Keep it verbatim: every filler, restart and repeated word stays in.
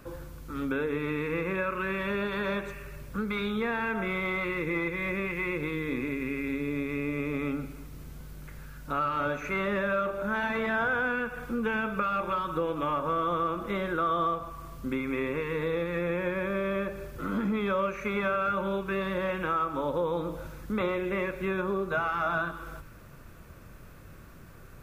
بيرت بيمين أشير هيا دبر ضمام إلى بمي يوشياه بن عمون ملك يهودا